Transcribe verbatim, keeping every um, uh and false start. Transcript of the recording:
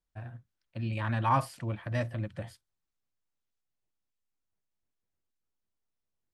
اللي يعني العصر والحداثة اللي بتحصل.